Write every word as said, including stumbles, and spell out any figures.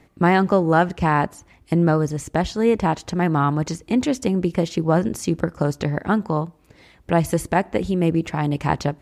My uncle loved cats, and Mo is especially attached to my mom, which is interesting because she wasn't super close to her uncle, but I suspect that he may be trying to catch up